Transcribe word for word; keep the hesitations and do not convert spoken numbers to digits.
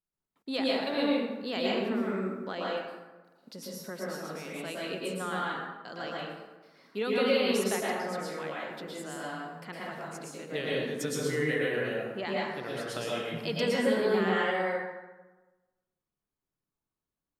Yeah, yeah, I mean, yeah, yeah even from, like, like just, just personal experience, like, like it's not, uh, like, like, you don't, you don't get any respect towards your wife, which is uh, kind of fucking stupid. Yeah, yeah, it's a weird area. Yeah. yeah. It, doesn't, it doesn't really matter